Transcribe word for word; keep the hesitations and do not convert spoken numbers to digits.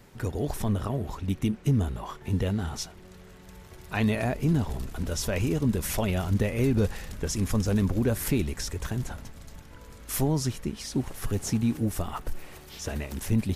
Geruch von Rauch liegt ihm immer noch in der Nase. Eine Erinnerung an das verheerende Feuer an der Elbe, das ihn von seinem Bruder Felix getrennt hat. Vorsichtig sucht Fritzi die Ufer ab. Seine empfindliche